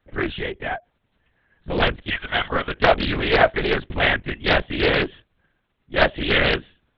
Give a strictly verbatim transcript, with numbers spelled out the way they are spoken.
Appreciate that. Zelensky is a member of the W E F, and he is planted. Yes, he is. Yes, he is.